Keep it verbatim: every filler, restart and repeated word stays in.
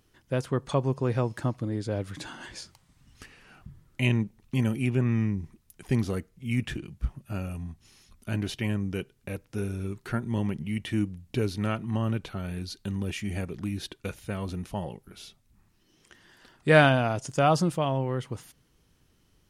That's where publicly held companies advertise. And, you know, even things like YouTube, um, I understand that at the current moment, YouTube does not monetize unless you have at least a thousand followers. Yeah, it's a thousand followers with